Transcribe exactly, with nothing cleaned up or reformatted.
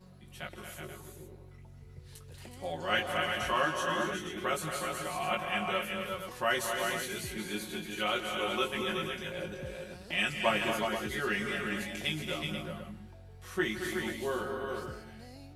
Chapter four. All right, I charge you in the presence of God and of Christ Jesus, who is to judge the living and the dead, and by his appearing in his kingdom, preach the word.